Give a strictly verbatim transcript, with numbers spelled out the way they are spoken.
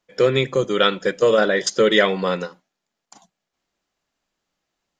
Tónico durante toda la historia humana.